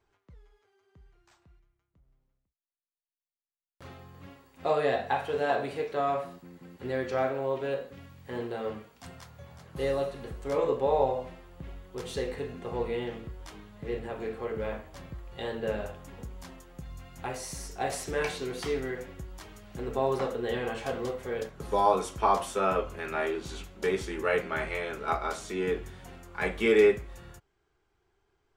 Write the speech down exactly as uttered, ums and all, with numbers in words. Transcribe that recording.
Oh yeah, after that we kicked off and they were driving a little bit, and um, they elected to throw the ball, which they couldn't the whole game. They didn't have a good quarterback. And uh, I, I smashed the receiver, and the ball was up in the air, and I tried to look for it. The ball just pops up, and I was just basically right in my hands. I, I see it, I get it.